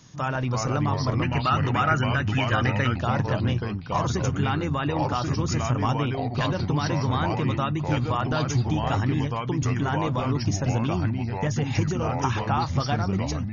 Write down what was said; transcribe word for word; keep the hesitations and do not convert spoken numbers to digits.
अलैहि वसल्लम आप मरने के बाद दोबारा जिंदा किए जाने का इनकार करने और उसे झुठलाने वाले उन काफिरों से फरमा दें कि अगर तुम्हारे गुमान के मुताबिक ये वादा झूठी कहानी है, तुम झुठलाने वालों की सरजमीन जैसे हिज्र और अहकाफ वगैरह में